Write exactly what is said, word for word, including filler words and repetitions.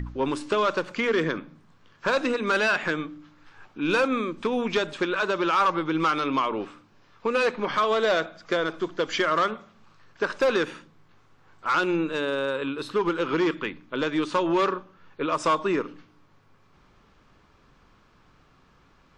ومستوى تفكيرهم. هذه الملاحم لم توجد في الأدب العربي بالمعنى المعروف. هنالك محاولات كانت تكتب شعرا تختلف عن الأسلوب الإغريقي الذي يصور الأساطير.